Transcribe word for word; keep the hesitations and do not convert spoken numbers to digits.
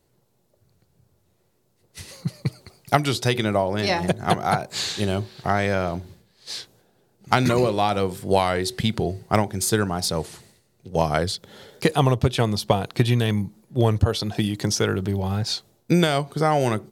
I'm just taking it all in. Yeah. Man. I, I, you know, I, um, I know a lot of wise people. I don't consider myself wise. I'm going to put you on the spot. Could you name one person who you consider to be wise? No, because I don't want to